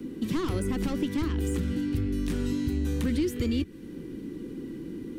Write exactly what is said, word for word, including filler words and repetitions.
Cows have healthy calves. Reduce the need